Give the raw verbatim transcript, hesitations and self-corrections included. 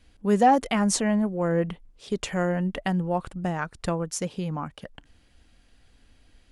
Without answering a word, he turned and walked back towards the Haymarket.